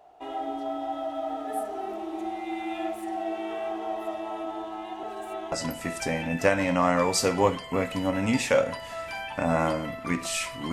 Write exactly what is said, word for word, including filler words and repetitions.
twenty fifteen, and Danny and I are also work, working on a new show, um, which